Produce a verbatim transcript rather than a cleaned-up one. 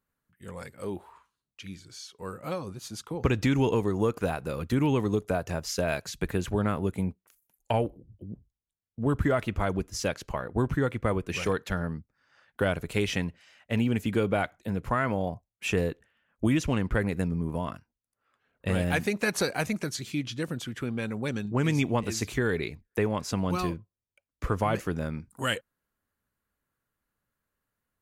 you're like, oh, Jesus, or, oh, this is cool. But a dude will overlook that, though. A dude will overlook that to have sex because we're not looking all we're preoccupied with the sex part. We're preoccupied with the right. short-term gratification. And even if you go back in the primal shit, we just want to impregnate them and move on. And right. I think that's a I think that's a huge difference between men and women. Women is, want the is, security. They want someone well, to provide for them. Right.